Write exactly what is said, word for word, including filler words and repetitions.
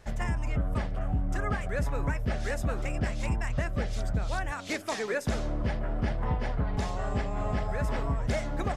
Time to get funky. To the right, real smooth. Right foot, real smooth. Take it back, take it back. Left foot, two stump. One hop, get funky, real smooth. Oh, real smooth. Yeah, come on.